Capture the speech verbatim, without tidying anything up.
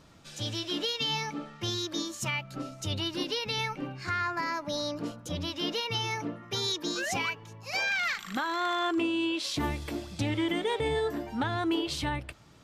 Do-do-do-do-do, baby shark. Do-do-do-do-do, Halloween. Do-do-do-do-do, baby shark. Mommy shark. Do-do-do-do-do, mommy shark.